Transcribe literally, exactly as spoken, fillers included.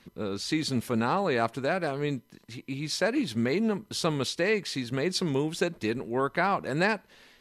uh, season finale after that, I mean, he, he said he's made some mistakes. He's made some moves that didn't work out. And that